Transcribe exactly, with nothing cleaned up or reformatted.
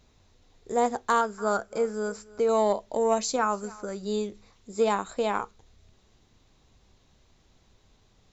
Let us is still ourselves in their hair.